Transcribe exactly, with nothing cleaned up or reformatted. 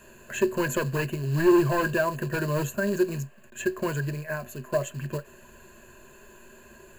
shitcoins start breaking really hard down compared to most things, it means shitcoins are getting absolutely crushed and people are